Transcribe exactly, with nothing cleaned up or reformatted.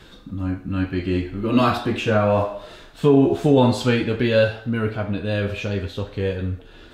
No, no biggie. We've got a nice big shower, full full ensuite. There'll be a mirror cabinet there with a shaver socket and